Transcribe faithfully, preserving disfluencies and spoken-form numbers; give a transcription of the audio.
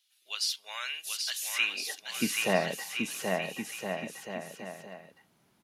was once a sea. He said, he said, he said, he said, he said.